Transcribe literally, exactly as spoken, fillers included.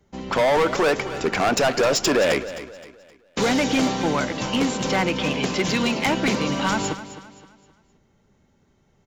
Call or click to contact us today. Brennigan Ford is dedicated to doing everything possible